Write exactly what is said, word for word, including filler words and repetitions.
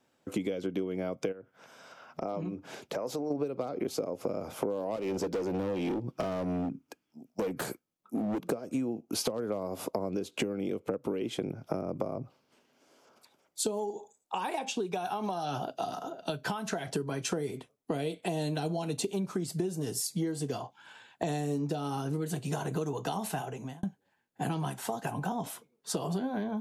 you guys are doing out there. Um, mm-hmm. Tell us a little bit about yourself uh, for our audience that doesn't know you. Um, like, what got you started off on this journey of preparation, uh, Bob? So I actually got, I'm a, a, a contractor by trade, right? And I wanted to increase business years ago. And uh, everybody's like, you got to go to a golf outing, man. And I'm like, fuck, I don't golf. So I was like, oh, yeah.